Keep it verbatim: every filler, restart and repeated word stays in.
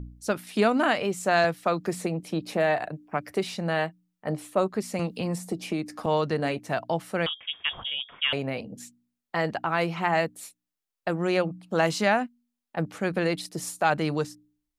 So Fiona is a focusing teacher and practitioner and focusing institute coordinator offering trainings. And I had a real pleasure and privilege to study with